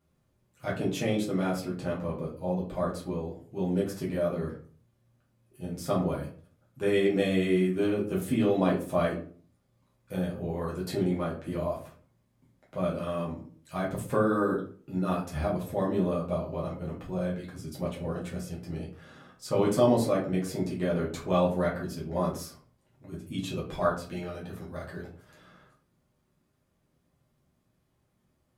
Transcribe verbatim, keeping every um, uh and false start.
I can change the master tempo, but all the parts will, will mix together in some way. They may, the, the feel might fight, uh, or the tuning might be off. But um, I prefer not to have a formula about what I'm going to play because it's much more interesting to me. So it's almost like mixing together twelve records at once, with each of the parts being on a different record.